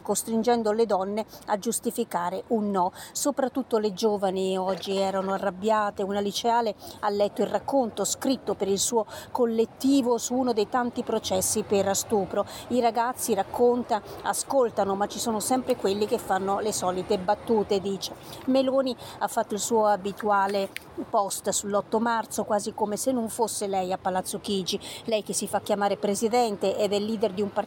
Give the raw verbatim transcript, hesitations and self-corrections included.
costringendo le donne a giustificare un no. Soprattutto le giovani oggi erano arrabbiate. Una liceale ha letto il racconto scritto per il suo collettivo su uno dei tanti processi per stupro. I ragazzi, racconta, ascoltano, ma ci sono sempre quelli che fanno le solite battute, dice. Meloni ha fatto il suo abituale post sull'otto marzo, quasi come se non fosse lei a Palazzo Chigi, lei che si fa chiamare presidente ed è leader di un partito